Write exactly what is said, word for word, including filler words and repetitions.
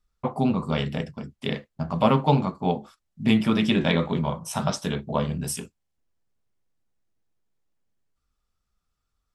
バロック音楽がやりたいとか言って、なんかバロック音楽を勉強できる大学を今探してる子がいるんですよ。